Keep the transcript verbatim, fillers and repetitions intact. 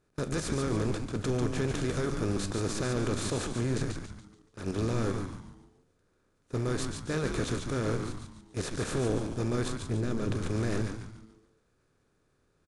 At this moment the door gently opens to the sound of soft music, and lo! The most delicate of birds is before the most enamoured of men.